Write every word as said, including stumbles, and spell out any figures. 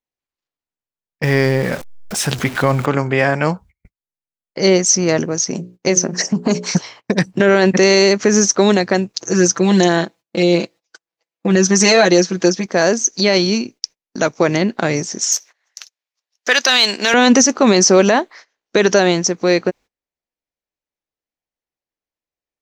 Eh, Salpicón colombiano. Eh, sí, algo así. Eso. Normalmente, pues es como una, can- o sea, es como una, eh, una especie de varias frutas picadas y ahí la ponen a veces. Pero también, normalmente se come sola, pero también se puede. con-